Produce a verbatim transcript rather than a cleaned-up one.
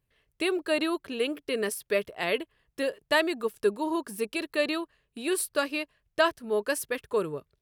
تِم کٔرۍوُکھ لِنکڈ اِنَس پٮ۪ٹھ ایڈ تہٕ تَمہِ گُفتگوٗہُک ذِکِر کٔرِو یُس تۄہہِ تَتھ موقعَس پٮ۪ٹھ کوٚروٕ۔